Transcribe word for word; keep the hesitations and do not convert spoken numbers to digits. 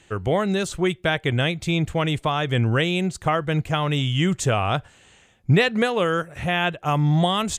They were born this week back in nineteen twenty-five in Rains, Carbon County, Utah. Ned Miller had a monster